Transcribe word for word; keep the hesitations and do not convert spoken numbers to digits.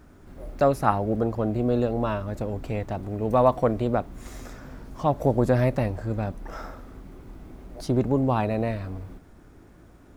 เจ้าสาวกูเป็นคนที่ไม่เรื่องมากก็จะโอเคแต่มึงรู้ป่ะว่าคนที่แบบครอบครัวกูจะให้แต่งคือแบบชีวิตวุ่นวายแน่ๆมึง